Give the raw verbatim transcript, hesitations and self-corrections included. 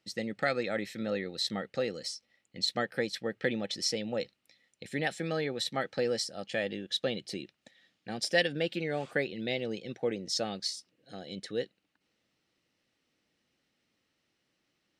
then you're probably already familiar with Smart Playlists, and Smart Crates work pretty much the same way. If you're not familiar with Smart Playlists, I'll try to explain it to you. Now, instead of making your own crate and manually importing the songs uh, into it,